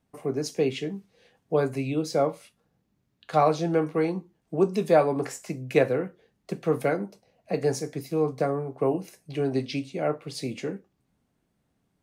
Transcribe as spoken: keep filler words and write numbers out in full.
for this patient was the use of collagen membrane with the Valomix together to prevent against epithelial downgrowth during the G T R procedure.